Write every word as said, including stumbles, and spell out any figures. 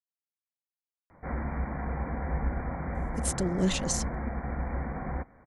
It's delicious.